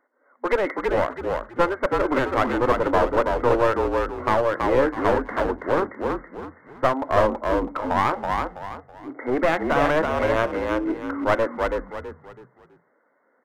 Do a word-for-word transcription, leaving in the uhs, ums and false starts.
We're going to explore. explore. So in this episode, we're going to talk a little bit about what solar, solar power is, how it, how it works, works, some of the costs, paybacks on it, and, and credit, credit, credit, credit.